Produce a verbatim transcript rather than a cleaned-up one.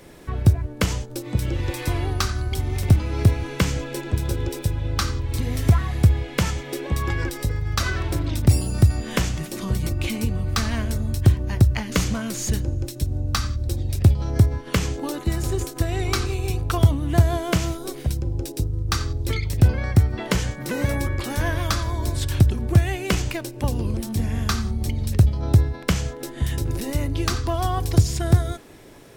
Pouring down. Then you bought the sun.